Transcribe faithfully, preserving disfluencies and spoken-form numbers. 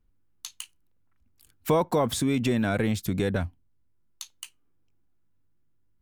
Four cups wey join arrange together.